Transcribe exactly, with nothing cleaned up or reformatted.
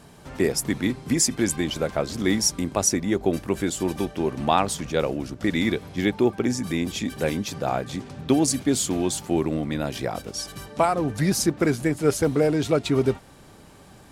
P S D B, vice-presidente da Casa de Leis, em parceria com o professor doutor Márcio de Araújo Pereira, diretor-presidente da entidade, doze pessoas foram homenageadas. Para o vice-presidente da Assembleia Legislativa,